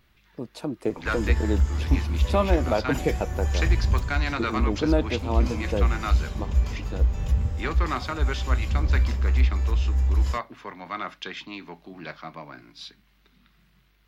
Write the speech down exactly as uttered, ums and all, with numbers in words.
또 참 되게 좀 Dlatego 되게 różnie zmieścili się 처음에 w 말끔하게 sali. 갔다가 Przebieg spotkania nadawano 지금 przez 끝날 때 głośniki 상황 진짜 umieszczone na 막 zewnątrz. 진짜 I oto na salę weszła licząca kilkadziesiąt osób grupa uformowana wcześniej wokół Lecha Wałęsy.